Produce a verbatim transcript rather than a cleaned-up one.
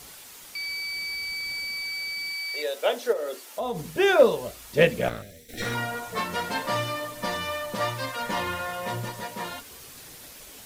The Adventures of Bill Tidguy.